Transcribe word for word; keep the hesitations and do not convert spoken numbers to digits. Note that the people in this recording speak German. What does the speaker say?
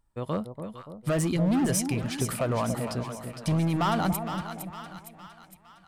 weil sie ihr Mindestgegenstück verloren hätte. Die Minimalanzahl